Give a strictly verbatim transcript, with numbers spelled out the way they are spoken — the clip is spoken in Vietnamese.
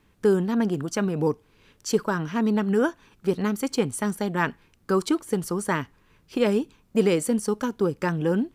từ năm hai nghìn không trăm mười một. Chỉ khoảng hai mươi năm nữa, Việt Nam sẽ chuyển sang giai đoạn cấu trúc dân số già. Khi ấy, tỷ lệ dân số cao tuổi càng lớn,